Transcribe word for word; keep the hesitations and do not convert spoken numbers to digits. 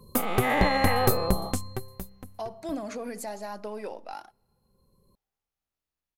哦，不能说是家家都有吧。